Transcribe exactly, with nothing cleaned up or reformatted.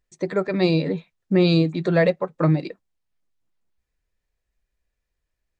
Este creo que me, me titularé por promedio.